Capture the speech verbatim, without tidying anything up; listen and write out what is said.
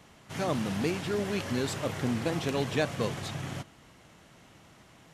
become the major weakness of conventional jet boats.